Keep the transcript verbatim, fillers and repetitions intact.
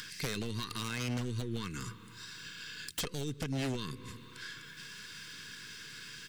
Okay, aloha ai no hawana. To open you up.